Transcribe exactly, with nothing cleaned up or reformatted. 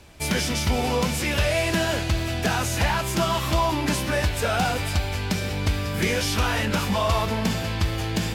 Zwischen Schwul und Sirene, das Herz noch umgesplittert. Wir schreien nach morgen.